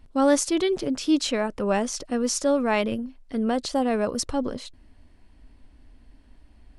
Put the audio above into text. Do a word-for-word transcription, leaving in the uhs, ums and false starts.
While a student and teacher at the West, I was still writing, and much that I wrote was published.